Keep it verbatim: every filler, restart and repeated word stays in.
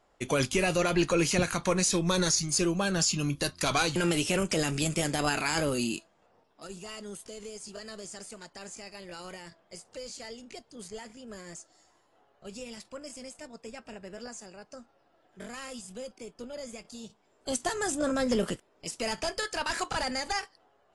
De cualquier adorable colegiala japonesa humana sin ser humana, sino mitad caballo. No, me dijeron que el ambiente andaba raro y... Oigan, ustedes, si van a besarse o matarse, háganlo ahora. Special, limpia tus lágrimas. Oye, ¿las pones en esta botella para beberlas al rato? Rice, vete, tú no eres de aquí. Está más normal de lo que... Espera, ¿tanto trabajo para nada?